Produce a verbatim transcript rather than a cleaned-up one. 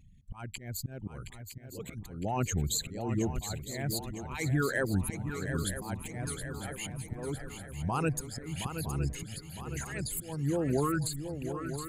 Podcast Network. Podcast Looking to launch or scale your podcast? I hear everything. Podcast production, growth, monetization, monetization, transform your words, your words.